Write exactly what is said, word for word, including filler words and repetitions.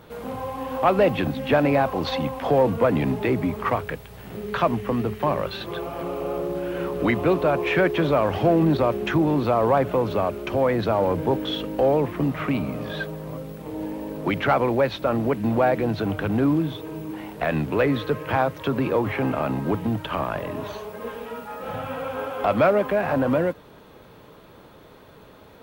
Our legends, Johnny Appleseed, Paul Bunyan, Davy Crockett, come from the forest. We built our churches, our homes, our tools, our rifles, our toys, our books, all from trees. We traveled west on wooden wagons and canoes and blazed a path to the ocean on wooden ties. America and America...